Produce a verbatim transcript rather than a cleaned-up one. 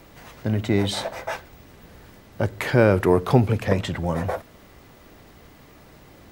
than it is a curved or a complicated one.